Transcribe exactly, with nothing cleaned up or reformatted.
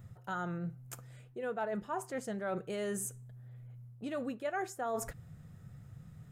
Um, you know, about imposter syndrome is, you know, we get ourselves